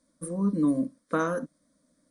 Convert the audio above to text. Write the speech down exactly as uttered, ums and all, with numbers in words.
Les travaux n'ont pas